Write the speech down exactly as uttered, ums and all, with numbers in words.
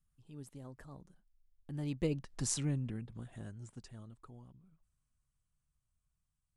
He was the alcalde. And then he begged to surrender into my hands the town of Coamo.